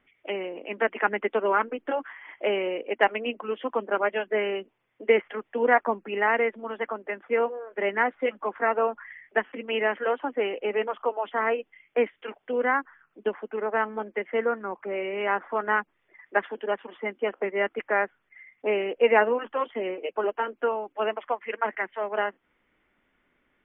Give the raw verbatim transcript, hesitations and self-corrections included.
eh, en prácticamente todo ámbito, eh, e tamén incluso con traballos de, de estructura, con pilares, muros de contención, drenaxe, encofrado das primeiras losas, e, e vemos como xa hai estructura do futuro Gran Montecelo no que é a zona das futuras urxencias pediátricas eh, e de adultos, e, e polo tanto podemos confirmar que as obras